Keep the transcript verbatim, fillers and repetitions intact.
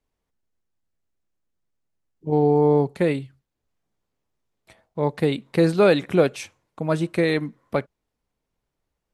Ok, ok. ¿Qué es lo del clutch? ¿Cómo así que... pa-